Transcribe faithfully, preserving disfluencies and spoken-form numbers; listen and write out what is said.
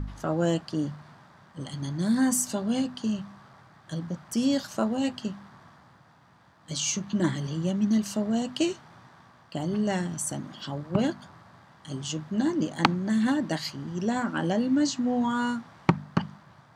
فواكه، الأناناس فواكه، البطيخ فواكه. الجبنة هل هي من الفواكه؟ كلا، سنحوق الجبنة لأنها دخيلة على المجموعة.